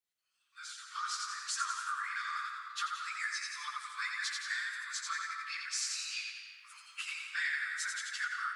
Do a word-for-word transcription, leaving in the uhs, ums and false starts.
Mister Parsons himself hurried on, chuckling as he thought of the way Mister Panther was likely to be received with Old King Bear in such a temper.